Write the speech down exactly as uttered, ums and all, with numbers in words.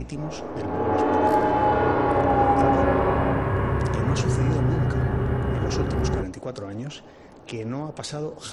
marítimos del mundo espacial. Algo que no ha sucedido nunca en los últimos cuarenta y cuatro años, que no ha pasado